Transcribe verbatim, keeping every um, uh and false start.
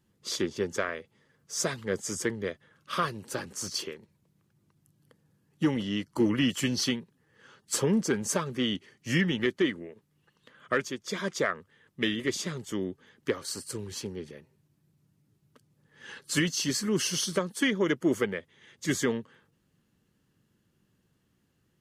显现在善恶之争的悍战之前，用以鼓励军心，重整上帝渔民的队伍，而且嘉奖每一个向主表示忠心的人。至于启示录十四章最后的部分呢，就是用